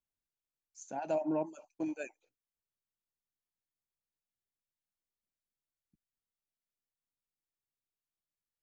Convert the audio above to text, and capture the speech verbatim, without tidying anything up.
السعادة عمرها ما تكون دايما.